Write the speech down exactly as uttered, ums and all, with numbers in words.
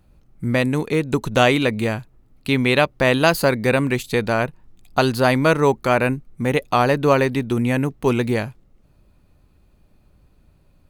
ਮੈਨੂੰ ਇਹ ਦੁਖਦਾਈ ਲੱਗਿਆ ਕਿ ਮੇਰਾ ਪਹਿਲਾ ਸਰਗਰਮ ਰਿਸ਼ਤੇਦਾਰ ਅਲਜ਼ਾਈਮਰ ਰੋਗ ਕਾਰਨ ਮੇਰੇ ਆਲੇ ਦੁਆਲੇ ਦੀ ਦੁਨੀਆ ਨੂੰ ਭੁੱਲ ਗਿਆ।